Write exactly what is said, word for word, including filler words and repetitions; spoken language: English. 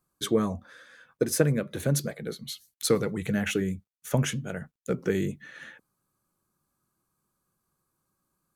as well, that it's setting up defense mechanisms so that we can actually function better, that the